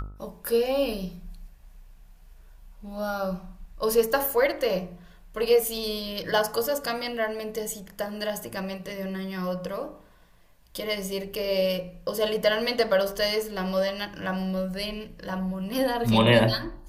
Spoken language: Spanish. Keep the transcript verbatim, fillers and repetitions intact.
Ok. Wow. O sea, está fuerte. Porque si las cosas cambian realmente así tan drásticamente de un año a otro, quiere decir que, o sea, literalmente para ustedes la modena, la moden, la moneda Moneda. argentina